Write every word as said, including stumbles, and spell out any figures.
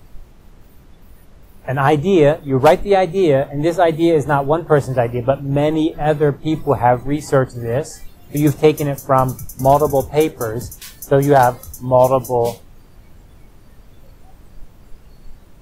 an idea, you write the idea, and this idea is not one person's idea, but many other people have researched this. So you've taken it from multiple papers, so you have multiple